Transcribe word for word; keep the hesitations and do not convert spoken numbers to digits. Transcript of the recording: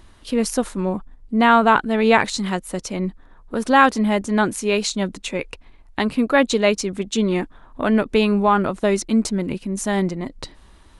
She was sophomore, now that the reaction had set in, was loud in her denunciation of the trick, and congratulated Virginia on not being one of those intimately concerned in it.